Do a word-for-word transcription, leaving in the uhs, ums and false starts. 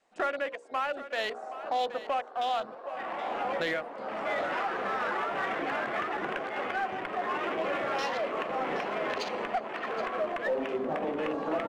Trying to make a smiley face. Hold the fuck on. There you go. Only a couple minutes left.